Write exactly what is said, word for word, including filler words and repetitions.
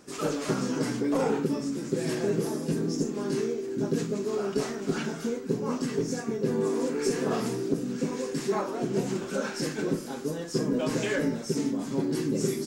I glance on the back and I see my homie next.